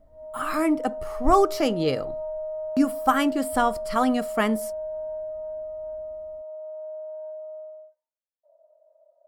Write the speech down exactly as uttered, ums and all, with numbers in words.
aren't approaching you. You find yourself telling your friends,